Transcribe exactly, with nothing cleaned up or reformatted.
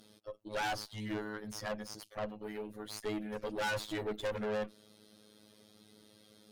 last year, and sadness is probably overstating it, but last year with Kevin Durant